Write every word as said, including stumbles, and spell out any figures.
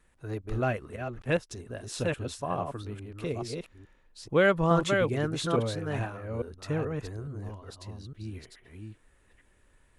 They politely protested that such was far from being the case, whereupon she began the story of how the terrorist had lost his beard.